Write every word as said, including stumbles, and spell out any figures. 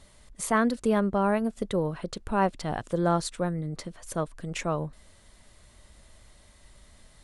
The sound of the unbarring of the door had deprived her of the last remnant of her self-control.